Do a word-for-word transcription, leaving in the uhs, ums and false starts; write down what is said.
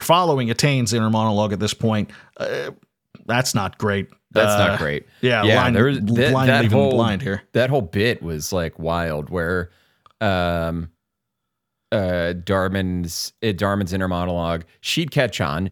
following Atane's inner monologue at this point. Uh, that's not great. That's uh, not great. Yeah, yeah. Line, there was, that, blind that whole blind here. That whole bit was like wild, where um, uh, Darman's uh, Darman's inner monologue. She'd catch on.